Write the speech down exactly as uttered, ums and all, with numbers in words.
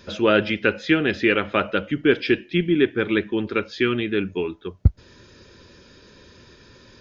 La sua agitazione si era fatta più percettibile per le contrazioni del volto.